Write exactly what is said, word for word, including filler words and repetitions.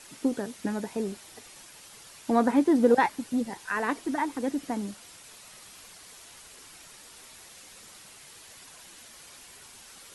توتال انا ما بحلش وما بحسش بالوقت فيها، على عكس بقى الحاجات التانية.